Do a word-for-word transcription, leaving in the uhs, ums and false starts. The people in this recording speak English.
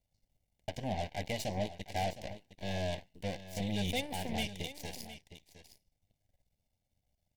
I don't know, I, I guess I like the character, uh, but for me, I like Texas.